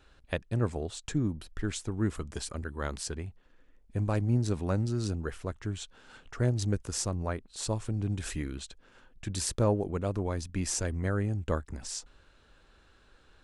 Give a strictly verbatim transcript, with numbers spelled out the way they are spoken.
At intervals, tubes pierce the roof of this underground city, and by means of lenses and reflectors transmit the sunlight, softened and diffused, to dispel what would otherwise be Cimmerian darkness.